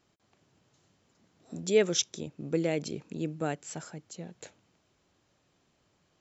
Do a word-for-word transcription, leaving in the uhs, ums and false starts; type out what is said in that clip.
девушки бляди ебаться хотят